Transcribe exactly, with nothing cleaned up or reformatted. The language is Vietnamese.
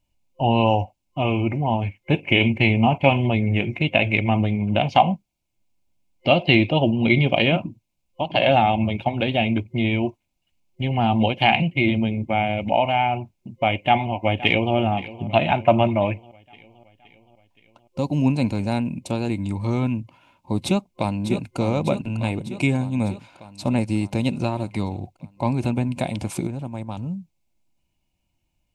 Ồ, ừ đúng rồi, tiết kiệm thì nó cho mình những cái trải nghiệm mà mình đã sống. Tớ thì tớ cũng nghĩ như vậy á. Có thể là mình không để dành được nhiều, nhưng mà mỗi tháng thì mình và bỏ ra vài trăm hoặc vài triệu thôi là cũng thấy an tâm hơn rồi. Tớ cũng muốn dành thời gian cho gia đình nhiều hơn. Hồi trước toàn viện cớ bận này bận kia, nhưng mà sau này thì tớ nhận ra là kiểu có người thân bên cạnh thật sự rất là may mắn.